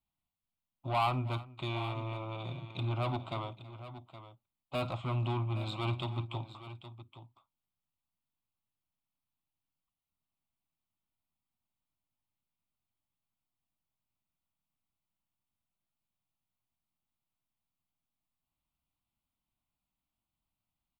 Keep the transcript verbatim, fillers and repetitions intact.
وعندك آه، الإرهاب والكباب. التلات أفلام دول بالنسبة لي توب التوب.